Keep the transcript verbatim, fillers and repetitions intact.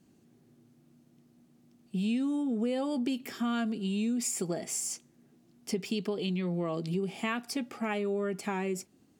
You will become useless to people in your world. You have to prioritize